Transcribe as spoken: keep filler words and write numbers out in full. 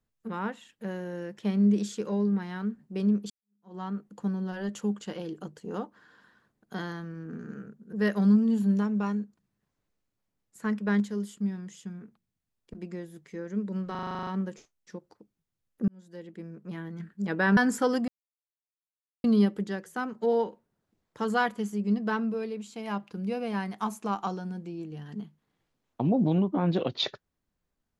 Var. Eee, kendi işi olmayan, benim işim olan konulara çokça el atıyor. Emm, ve onun yüzünden ben sanki ben çalışmıyormuzum gibi gözüküyorum. Bundan da çok muzdaribim yani. Ya ben, ben salı günü yapacaksam o pazartesi günü ben böyle bir şey yaptım diyor ve yani asla alanı değil yani. Ama bunu bence açık